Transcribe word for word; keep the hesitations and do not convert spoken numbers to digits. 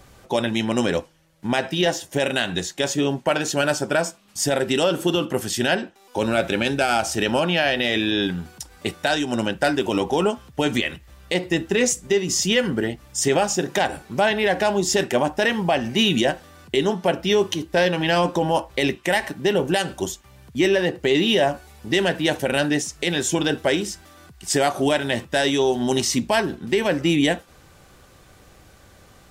con el mismo número. Matías Fernández, que hace un par de semanas atrás se retiró del fútbol profesional con una tremenda ceremonia en el Estadio Monumental de Colo-Colo. Pues bien, este tres de diciembre se va a acercar, va a venir acá muy cerca, va a estar en Valdivia en un partido que está denominado como el Crack de los Blancos, y en la despedida de Matías Fernández en el sur del país, que se va a jugar en el Estadio Municipal de Valdivia.